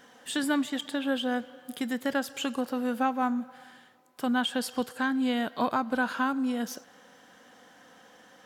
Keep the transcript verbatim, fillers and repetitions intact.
Przyznam się szczerze, że kiedy teraz przygotowywałam to nasze spotkanie o Abrahamie,